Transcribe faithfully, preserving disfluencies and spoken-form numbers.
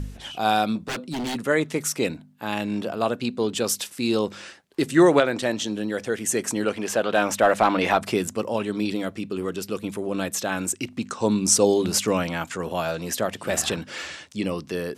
Um, but you need very thick skin, and a lot of people just feel, if you're well-intentioned and you're thirty-six and you're looking to settle down, start a family, have kids, but all you're meeting are people who are just looking for one-night stands, it becomes soul-destroying after a while, and you start to question, yeah. you know, the